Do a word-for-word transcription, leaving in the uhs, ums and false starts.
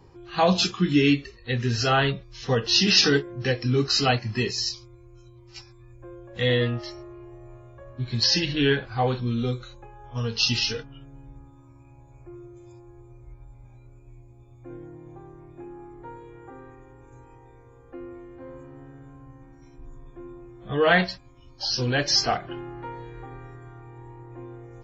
how to create a design for a t-shirt that looks like this. And you can see here how it will look on a t-shirt. Alright, so let's start.